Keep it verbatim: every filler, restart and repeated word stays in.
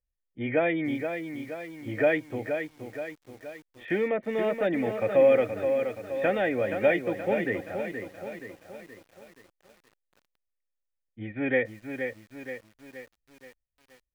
意外に意外に意外に意外と週末の朝にもかかわらず車内は意外と混んでいた。いずれ